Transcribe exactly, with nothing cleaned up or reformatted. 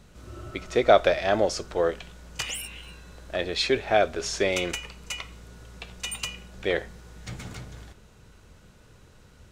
We can take off that ammo support, and it should have the same there.